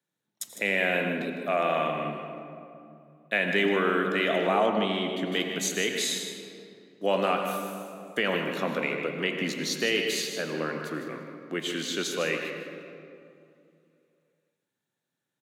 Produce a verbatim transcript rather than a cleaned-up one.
and um, and they were they allowed me to make mistakes while not failing the company, but make these mistakes and learn through them, which is just like